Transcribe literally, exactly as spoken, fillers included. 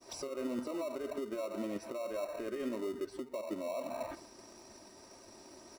să renunțăm la dreptul de administrare a terenului de sub patinoar,